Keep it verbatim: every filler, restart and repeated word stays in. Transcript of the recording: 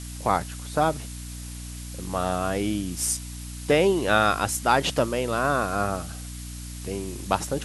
aquático, sabe? Mas tem a, a cidade também lá, a, tem bastante